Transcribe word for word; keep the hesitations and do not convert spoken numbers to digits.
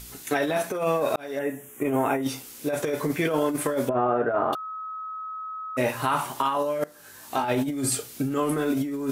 I left the I, I you know I left the computer on for about uh, a half hour. I used normal use